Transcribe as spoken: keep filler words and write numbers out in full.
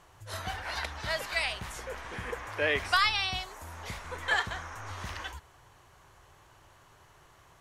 That was great. Thanks. Bye, Ames.